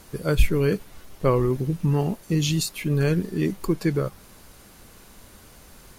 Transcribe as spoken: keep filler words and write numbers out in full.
est assurée par le groupement Egis Tunnels et Coteba.